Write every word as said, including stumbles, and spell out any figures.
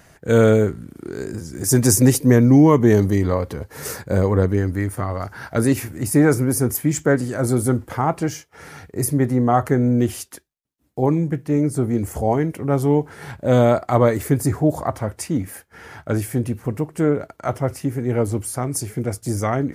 äh, sind es nicht mehr nur B M W-Leute äh, oder B M W-Fahrer. Also ich, ich sehe das ein bisschen zwiespältig. Also sympathisch ist mir die Marke nicht unbedingt, so wie ein Freund oder so, äh, aber ich finde sie hoch attraktiv. Also ich finde die Produkte attraktiv in ihrer Substanz. Ich finde das Design